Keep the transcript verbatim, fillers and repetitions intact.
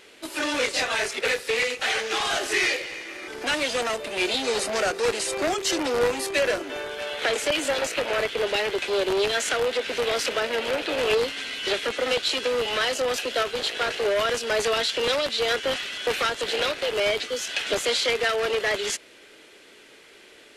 O Fruit é mais que prefeito. É doze! Na Regional Pinheirinho, os moradores continuam esperando. Faz seis anos que eu moro aqui no bairro do Pinheirinho. A saúde aqui do nosso bairro é muito ruim. Já foi prometido mais um hospital vinte e quatro horas, mas eu acho que não adianta por fato de não ter médicos. Você chega à unidade de